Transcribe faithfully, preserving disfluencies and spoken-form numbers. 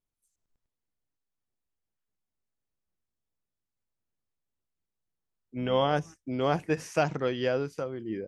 No has, no has desarrollado esa habilidad.